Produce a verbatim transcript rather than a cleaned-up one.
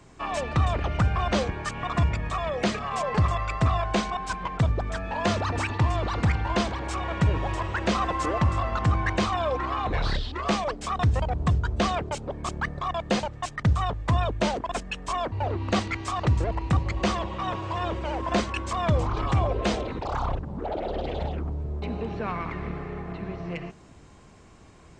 Too bizarre to resist.